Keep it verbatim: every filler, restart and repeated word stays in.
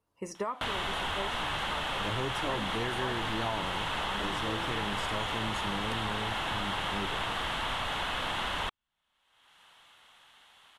His doctoral dissertation The Hotel Burger Yard is located in Stockholm's main north end neighborhood.